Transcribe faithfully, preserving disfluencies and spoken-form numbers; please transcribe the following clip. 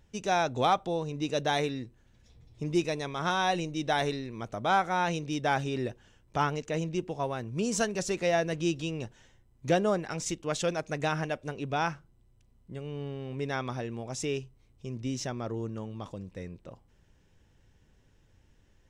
Hindi ka gwapo, hindi ka dahil hindi ka niya mahal, hindi dahil mataba ka, hindi dahil pangit ka, hindi po kawan. Minsan kasi kaya nagiging ganon ang sitwasyon at naghahanap ng iba yung minamahal mo kasi hindi siya marunong makontento.